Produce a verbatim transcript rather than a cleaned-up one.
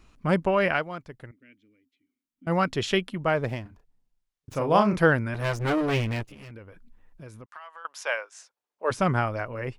My boy, I want to congratulate you. I want to shake you by the hand. It's a long turn that has no lane at the end of it, as the proverb says, or somehow that way.